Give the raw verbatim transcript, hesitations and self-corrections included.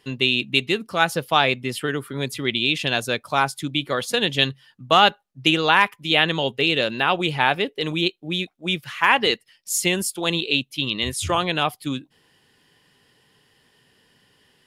they they did classify this radio frequency radiation as a class two B carcinogen, but they lack the animal data. Now we have it, and we we we've had it since twenty eighteen, and it's strong enough to